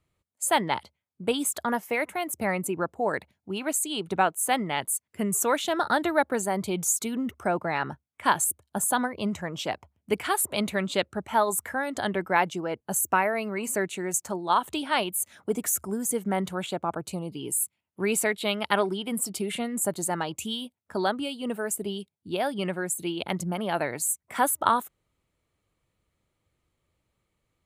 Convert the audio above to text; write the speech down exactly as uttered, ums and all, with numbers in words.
CenNet. Based on a fair transparency report we received about CenNet's Consortium Underrepresented Student Program, CUSP, a summer internship. The CUSP internship propels current undergraduate, aspiring researchers to lofty heights with exclusive mentorship opportunities. Researching at elite institutions such as M I T, Columbia University, Yale University, and many others, CUSP offers